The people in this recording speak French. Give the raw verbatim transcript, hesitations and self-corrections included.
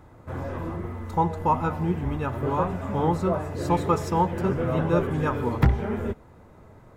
trente-trois avenue du Minervois, onze, cent soixante, Villeneuve-Minervois.